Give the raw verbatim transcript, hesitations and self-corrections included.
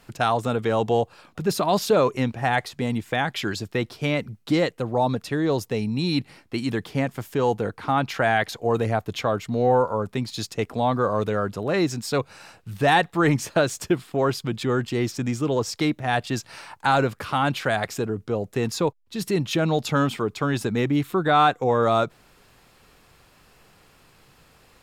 towels not available. But this also impacts manufacturers. If they can't get the raw materials they need, they either can't fulfill their contracts or they have to charge more or things just take longer or there are delays. And so that brings us to force majeure, Jason, these little escape hatches out of contracts that are built in. So just in general terms for attorneys that maybe forgot or uh,